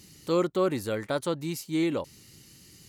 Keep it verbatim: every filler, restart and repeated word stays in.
तर तो रिजल्टाचो दीस येयलो.